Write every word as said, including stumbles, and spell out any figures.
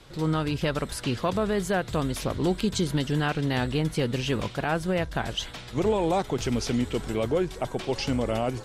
novih evropskih obaveza, Tomislav Lukić iz Međunarodne agencije održivog razvoja kaže: vrlo lako ćemo se mi to prilagoditi ako počnemo raditi